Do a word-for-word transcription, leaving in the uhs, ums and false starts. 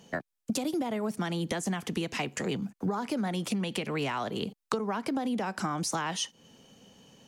Getting better with money doesn't have to be a pipe dream. Rocket Money can make it a reality. Go to rocket money dot com slash